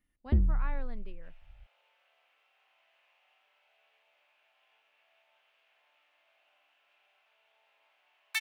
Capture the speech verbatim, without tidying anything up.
When for Ireland, dear?